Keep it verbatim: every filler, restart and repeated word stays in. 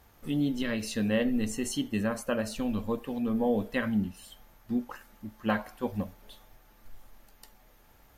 Unidirectionnel nécessite des installations de retournement au terminus, boucles ou plaques tournantes.